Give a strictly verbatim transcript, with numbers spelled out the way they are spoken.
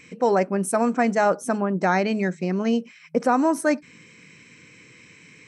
People, like when someone finds out someone died in your family, it's almost like